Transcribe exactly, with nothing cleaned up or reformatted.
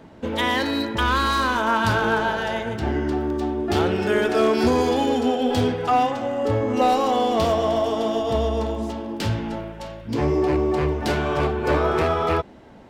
And I, under the moon of love.